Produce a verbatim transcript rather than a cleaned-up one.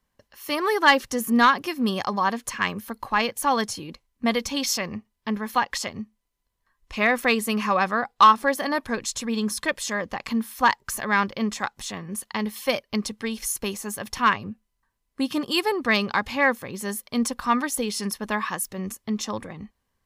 Family life does not give me a lot of time for quiet solitude, meditation, and reflection. Paraphrasing, however, offers an approach to reading scripture that can flex around interruptions and fit into brief spaces of time. We can even bring our paraphrases into conversations with our husbands and children.